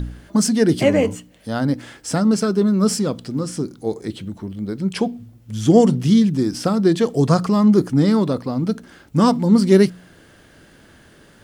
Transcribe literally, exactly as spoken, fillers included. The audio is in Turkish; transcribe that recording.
Yapması gerekir. Evet. Onu. Yani sen mesela demin nasıl yaptın, nasıl o ekibi kurdun dedin. Çok zor değildi. Sadece odaklandık. Neye odaklandık? Ne yapmamız gerek?